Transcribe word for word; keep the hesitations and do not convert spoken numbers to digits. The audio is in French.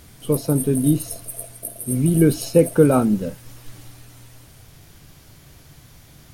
soixante-dix Villeseccland